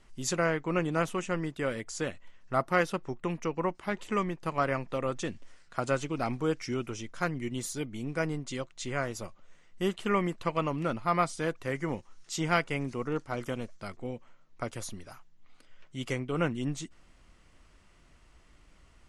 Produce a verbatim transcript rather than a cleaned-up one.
이스라엘군은 이날 소셜미디어 X에 라파에서 북동쪽으로 팔 킬로미터가량 떨어진 가자지구 남부의 주요 도시 칸 유니스 민간인 지역 지하에서 일 킬로미터가 넘는 하마스의 대규모 지하 갱도를 발견했다고 밝혔습니다. 이 갱도는 인지